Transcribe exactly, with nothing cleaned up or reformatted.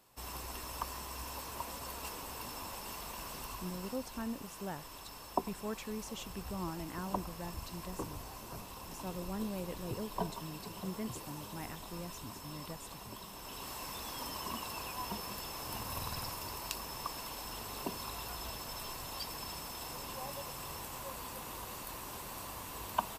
In the little time that was left, before Teresa should be gone and Alan bereft and desolate, I saw the one way that lay open to me to convince them of my acquiescence in their destiny.